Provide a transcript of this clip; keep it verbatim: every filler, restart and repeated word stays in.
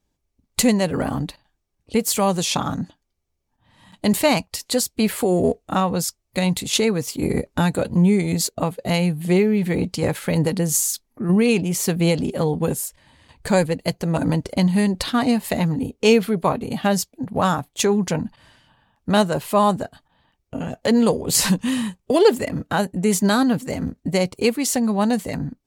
turn that around. Let's rather shine. In fact, just before I was going to share with you, I got news of a very, very dear friend that is really severely ill with COVID at the moment, and her entire family, everybody, husband, wife, children, mother, father, uh, in-laws, all of them, uh, there's none of them that every single one of them